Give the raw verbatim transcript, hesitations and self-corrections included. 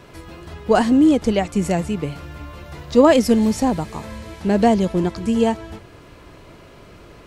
وأهمية الاعتزاز به. جوائز المسابقة: مبالغ نقدية